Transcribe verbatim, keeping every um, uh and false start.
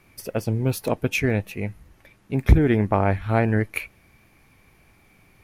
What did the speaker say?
as a missed opportunity, including by Heinrich.